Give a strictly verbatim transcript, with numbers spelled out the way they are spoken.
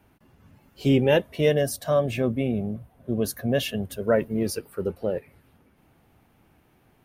He met pianist Tom Jobim, who was commissioned to write music for the play.